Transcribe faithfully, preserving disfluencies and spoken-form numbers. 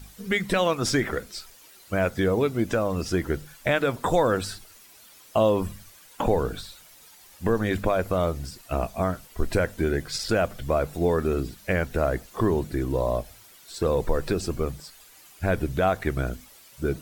I wouldn't be telling the secrets, Matthew. I wouldn't be telling the secrets. And of course, of course, Burmese pythons uh, aren't protected except by Florida's anti-cruelty law. So participants had to document that